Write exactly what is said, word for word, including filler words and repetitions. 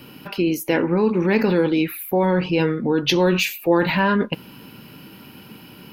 jockeys that rode regularly for him were George Fordham